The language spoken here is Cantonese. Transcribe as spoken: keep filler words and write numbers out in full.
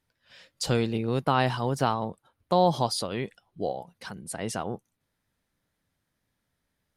除了戴口罩，多喝水和勤洗手